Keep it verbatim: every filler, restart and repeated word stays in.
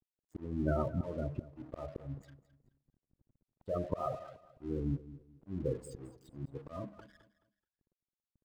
Now, more than fifty percent jump up in indexes with the bank.